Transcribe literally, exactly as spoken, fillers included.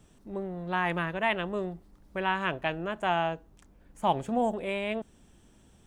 มึงไลน์มาก็ได้นะมึงเวลาห่างกันน่าจะสองชั่วโมงเอง